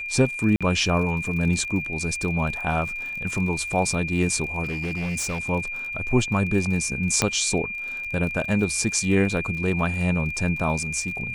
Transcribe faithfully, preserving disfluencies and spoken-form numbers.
Set free by Sharon from any scruples I still might have, and from those false ideas so hard to rid oneself of, I pushed my business in such sort that at the end of six years I could lay my hand on ten thousand sequins.